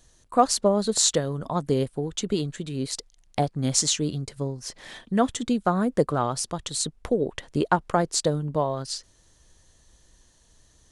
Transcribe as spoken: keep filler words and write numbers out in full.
Crossbars of stone are therefore to be introduced at necessary intervals, not to divide the glass but to support the upright stone bars.